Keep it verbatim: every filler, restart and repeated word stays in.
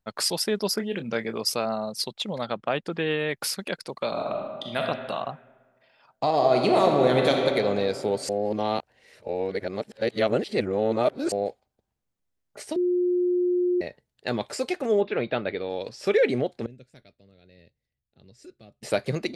クソ生徒すぎるんだけどさ、そっちもなんかバイトでクソ客とかいなかった？ああ、今はもうやめちゃったけどね、そう、そうな、そうだけどな、いや、何してるのな、そう、クソ、ね、いや、まあ、クソ客ももちろんいたんだけど、それよりもっとめんどくさかったのがね、あの、スーパーってさ、基本的